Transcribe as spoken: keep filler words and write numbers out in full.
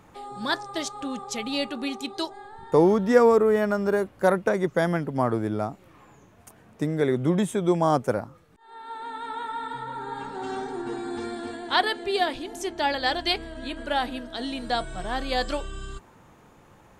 ಮತ್ತಷ್ಟು ಚಡಿಯೇಟು ಬೀಳ್ತಿತ್ತು. ಸೌದಿಯವರು ಏನಂದರೆ ಕರೆಕ್ಟಾಗಿ ಪೇಮೆಂಟ್ ಮಾಡೋದಿಲ್ಲ, ತಿಂಗಳಿಗೆ ದುಡಿಸೋದು ಮಾತ್ರ. ಅರಬ್ಬಿಯ ಹಿಂಸೆ ತಾಳಲಾರದೆ ಇಬ್ರಾಹಿಂ ಅಲ್ಲಿಂದ ಪರಾರಿಯಾದ್ರು.